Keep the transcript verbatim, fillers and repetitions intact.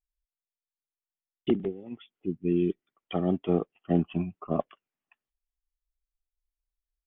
He belongs to the Toronto Fencing Club.